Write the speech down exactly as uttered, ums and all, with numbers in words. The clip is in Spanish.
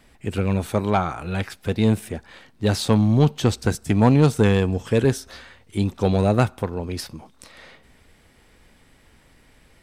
y reconocer la, la experiencia. Ya son muchos testimonios de mujeres incomodadas por lo mismo.